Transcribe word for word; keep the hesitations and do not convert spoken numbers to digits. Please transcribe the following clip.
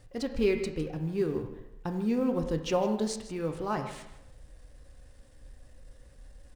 It appeared to be a mule, a mule with a jaundiced view of life.